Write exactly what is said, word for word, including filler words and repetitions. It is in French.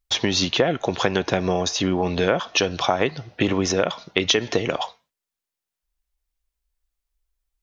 musicales comprennent notamment Stevie Wonder, John Prine, Bill Withers et James Taylor.